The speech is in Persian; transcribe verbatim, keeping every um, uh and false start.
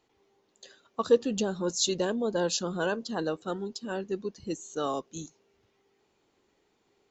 آخه تو جهاز چیدن مادر شوهرم کلافمون کرده بود حسابی.